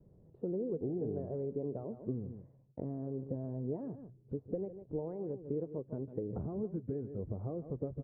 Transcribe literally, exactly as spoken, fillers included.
which Ooh. is in the Arabian Gulf. Mm. And, uh, yeah, just been exploring this beautiful country. How has it been so far? How has South Africa